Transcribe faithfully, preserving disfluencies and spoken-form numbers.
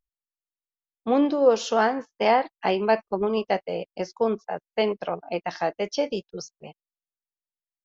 Mundu osoan zehar hainbat komunitate, hezkuntza zentro eta jatetxe dituzte.